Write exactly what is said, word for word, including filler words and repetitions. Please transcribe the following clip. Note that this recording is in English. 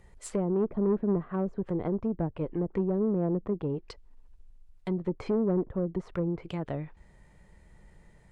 Sammy, coming from the house with an empty bucket, met the young man at the gate, and the two went toward the spring together.